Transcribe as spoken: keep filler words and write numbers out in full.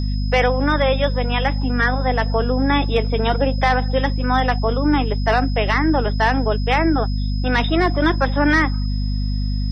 pero uno de ellos venía lastimado de la columna y el señor gritaba, estoy lastimado de la columna, y le estaban pegando, lo estaban golpeando. Imagínate una persona